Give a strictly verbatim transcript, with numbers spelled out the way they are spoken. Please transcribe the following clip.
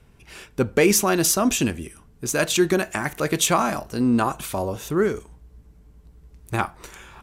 The baseline assumption of you is that you're going to act like a child and not follow through. Now,